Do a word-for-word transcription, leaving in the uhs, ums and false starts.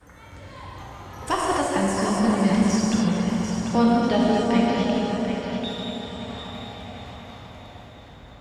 Was hat das Ganze noch mit März zu tun? Und das ist eigentlich